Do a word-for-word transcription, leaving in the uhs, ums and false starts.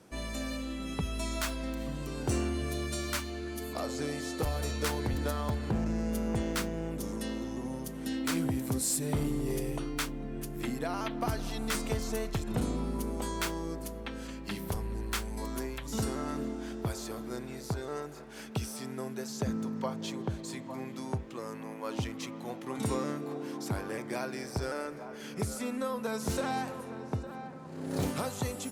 Fazer história e dominar o mundo. Eu e você, yeah. Virar a página e esquecer de tudo. E vamos no rolê insano, vai se organizando, que se não der certo partiu segundo plano. A gente compra um banco, sai legalizando. E se não der certo, a gente